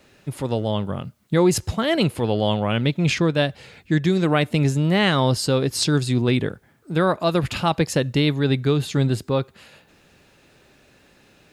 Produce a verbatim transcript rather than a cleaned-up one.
for the long run. You're always planning for the long run and making sure that you're doing the right things now so it serves you later. There are other topics that Dave really goes through in this book.